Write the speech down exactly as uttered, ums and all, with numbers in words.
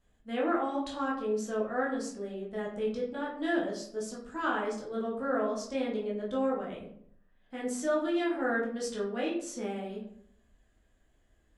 They were all talking so earnestly that they did not notice the surprised little girl standing in the doorway, and Sylvia heard Mister Waite say